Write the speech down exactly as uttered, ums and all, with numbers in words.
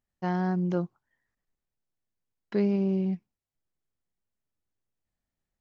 Dando, pe-